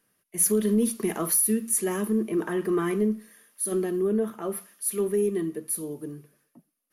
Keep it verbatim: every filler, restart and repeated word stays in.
Es wurde nicht mehr auf Südslawen im Allgemeinen, sondern nur noch auf Slowenen bezogen.